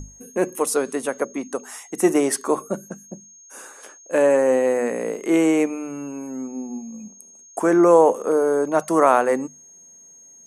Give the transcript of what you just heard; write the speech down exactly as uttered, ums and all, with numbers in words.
forse avete già capito, è tedesco. eh, e mh, quello eh, naturale